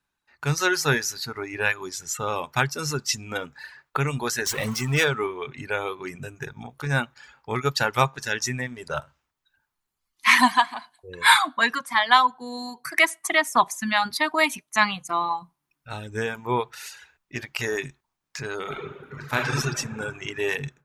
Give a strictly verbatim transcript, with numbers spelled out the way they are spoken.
건설소에서 주로 일하고 있어서 발전소 짓는 그런 곳에서 엔지니어로 일하고 있는데 뭐 그냥 월급 잘 받고 잘 지냅니다. 네. 월급 잘 나오고 크게 스트레스 없으면 최고의 직장이죠. 아, 네, 뭐 이렇게 저 발전소 짓는 일에